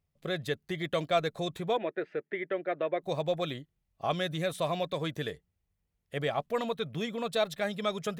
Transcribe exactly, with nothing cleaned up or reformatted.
ରେ ଯେତିକି ଟଙ୍କା ଦେଖଉଥିବ ମତେ ସେତିକି ଟଙ୍କା ଦବାକୁ ହବ ବୋଲି ଆମେ ଦିହେଁ ସହମତ ହୋଇଥିଲେ । ଏବେ ଆପଣ ମତେ ଦୁଇଗୁଣ ଚାର୍ଜ କାହିଁକି ମାଗୁଚନ୍ତି?